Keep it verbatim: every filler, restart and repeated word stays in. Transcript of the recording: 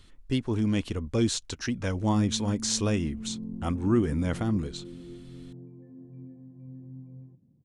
people who make it a boast to treat their wives like slaves and ruin their families.